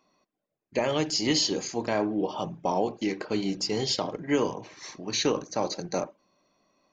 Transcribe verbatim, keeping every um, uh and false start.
然而即使覆盖物很薄，也可以减少热辐射造成的